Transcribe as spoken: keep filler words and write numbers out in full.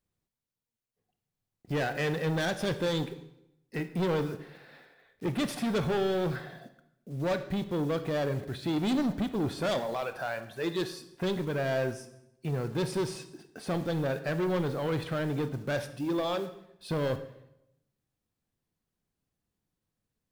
Yeah, and, and that's, I think, it, you know, it gets to the whole what people look at and perceive. Even people who sell, a lot of times, they just think of it as, you know, this is something that everyone is always trying to get the best deal on. So